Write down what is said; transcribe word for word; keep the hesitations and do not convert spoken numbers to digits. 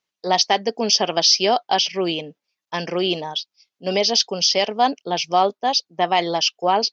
L'estat de conservació és roín, en ruïnes, només es conserven les voltes davall les quals